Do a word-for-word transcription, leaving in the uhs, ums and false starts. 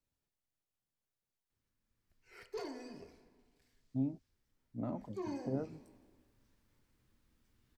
Sim, não, com certeza.